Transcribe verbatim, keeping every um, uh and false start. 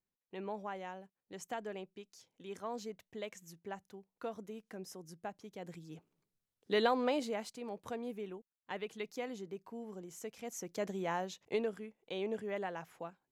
Le Mont-Royal, le stade olympique, les rangées de plex du plateau, cordées comme sur du papier quadrillé. Le lendemain, j'ai acheté mon premier vélo, avec lequel je découvre les secrets de ce quadrillage, une rue et une ruelle à la fois,